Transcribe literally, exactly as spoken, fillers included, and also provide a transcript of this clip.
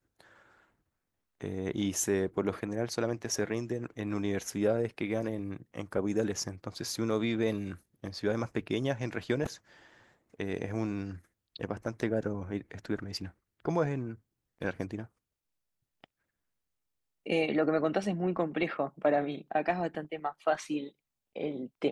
Eh, y se, por lo general solamente se rinden en universidades que quedan en, en capitales. Entonces, si uno vive en, en ciudades más pequeñas, en regiones, eh, es un, es bastante caro ir- estudiar medicina. ¿Cómo es en, en Argentina? Eh, lo que me contás es muy complejo para mí. Acá es bastante más fácil el